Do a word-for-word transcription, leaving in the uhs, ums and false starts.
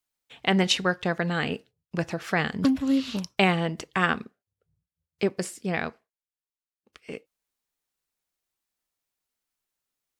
And then she worked overnight with her friend. Unbelievable. And um, it was, you know, it,